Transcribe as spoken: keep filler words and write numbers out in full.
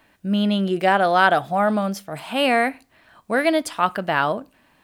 meaning you got a lot of hormones for hair, we're going to talk about